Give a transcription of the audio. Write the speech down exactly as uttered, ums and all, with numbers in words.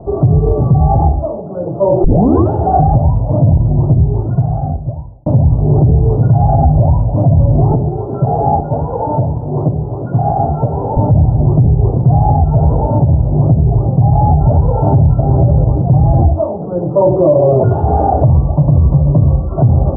Coco.